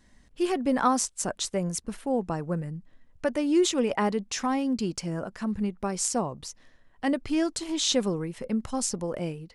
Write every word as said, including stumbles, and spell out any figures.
He had been asked such things before by women, but they usually added trying detail accompanied by sobs, and appealed to his chivalry for impossible aid.